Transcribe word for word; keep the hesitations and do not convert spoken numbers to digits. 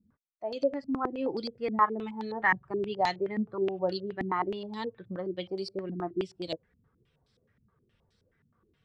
तही देखा संगवारी उरीद के दाल में है ना रात कन भिगा दे रहन तो बड़ी भी बना रही हन तो थोड़ा सी बचे रही इसके बोले मैं पीस के रख